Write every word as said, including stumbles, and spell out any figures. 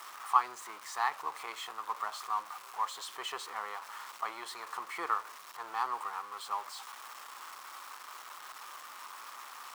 finds the exact location of a breast lump or suspicious area by using a computer and mammogram results.